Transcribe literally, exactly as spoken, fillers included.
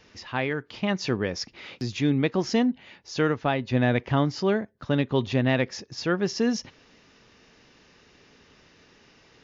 higher cancer risk. This is June Mickelson, Certified Genetic Counselor, Clinical Genetics Services.